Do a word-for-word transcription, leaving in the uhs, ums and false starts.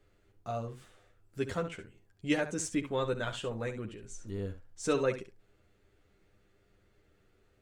of the country. You have to speak one of the national languages. Yeah. So like,